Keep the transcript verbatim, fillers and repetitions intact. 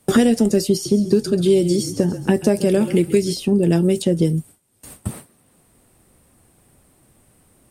Après l'attentat-suicide, d'autres djihadistes attaquent alors les positions de l'armée tchadienne.